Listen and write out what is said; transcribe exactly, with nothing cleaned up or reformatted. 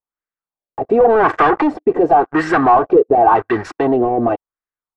I feel more focused because I, this is a market that I've been spending all my